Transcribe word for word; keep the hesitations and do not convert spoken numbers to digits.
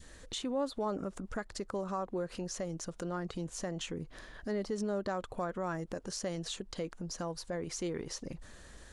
She was one of the practical, hard-working saints of the nineteenth century, and it is no doubt quite right that the saints should take themselves very seriously.